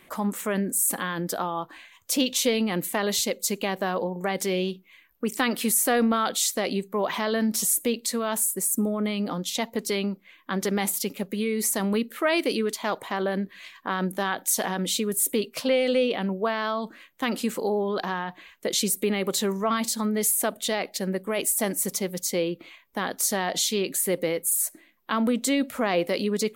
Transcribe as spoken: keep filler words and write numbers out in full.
conference and our teaching and fellowship together already. We thank you so much that you've brought Helen to speak to us this morning on shepherding and domestic abuse. And we pray that you would help Helen, um, that um, she would speak clearly and well. Thank you for all uh, that she's been able to write on this subject and the great sensitivity that uh, she exhibits. And we do pray that you would